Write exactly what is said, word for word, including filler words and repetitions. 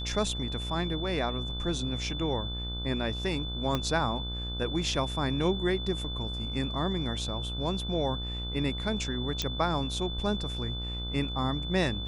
trust me to find a way out of the prison of Shador, and I think, once out, that we shall find no great difficulty in arming ourselves once more in a country which abounds so plentifully in armed men.